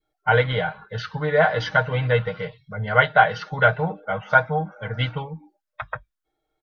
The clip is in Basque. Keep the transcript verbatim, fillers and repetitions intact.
Alegia, eskubidea eskatu egin daiteke, baina baita eskuratu, gauzatu, erditu...